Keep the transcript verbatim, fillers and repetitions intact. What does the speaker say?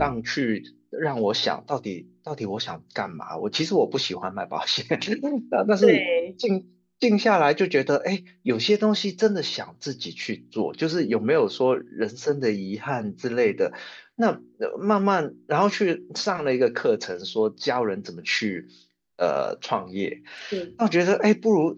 荡去，让我想到底到底我想干嘛？我其实我不喜欢卖保险，但是静静下来就觉得，哎，有些东西真的想自己去做，就是有没有说人生的遗憾之类的。那慢慢，然后去上了一个课程，说教人怎么去呃创业。那我觉得，哎，不如